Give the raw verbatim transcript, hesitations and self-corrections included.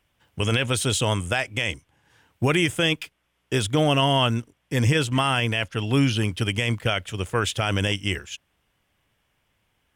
with an emphasis on that game. What do you think is going on in his mind after losing to the Gamecocks for the first time in eight years?